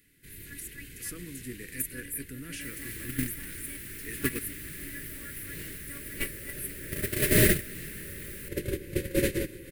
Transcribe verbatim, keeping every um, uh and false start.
На самом деле это, это наша мобильная. Это вот...